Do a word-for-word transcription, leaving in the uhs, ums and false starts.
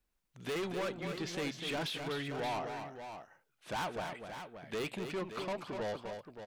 They want you to say just where you are. That way, they can feel comfortable